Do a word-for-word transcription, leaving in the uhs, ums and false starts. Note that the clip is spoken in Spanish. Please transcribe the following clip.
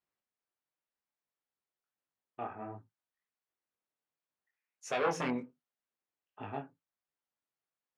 Ajá. ¿Sabes en? Ajá.